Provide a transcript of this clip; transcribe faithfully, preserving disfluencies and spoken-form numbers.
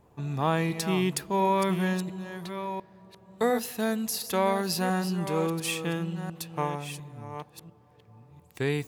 Mighty torrent, earth and stars and ocean tide, faith